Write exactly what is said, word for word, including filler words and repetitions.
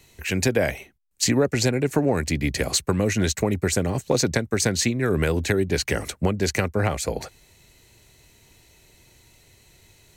today. See representative for warranty details. Promotion is twenty percent off plus a ten percent senior or military discount. One discount per household.